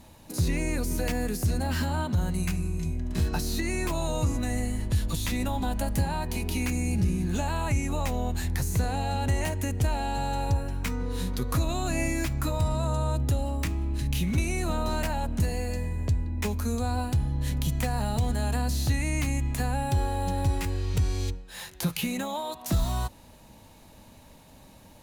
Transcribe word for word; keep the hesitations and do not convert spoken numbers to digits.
打ち寄せる砂浜に足を埋め、星の瞬きき未来を重ねてた。どこへ行こうと君は笑って、僕はギターを鳴らした。時の音